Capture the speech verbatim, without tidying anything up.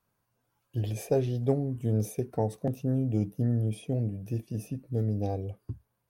Il s'agit donc d'une séquence continue de diminution du déficit nominal.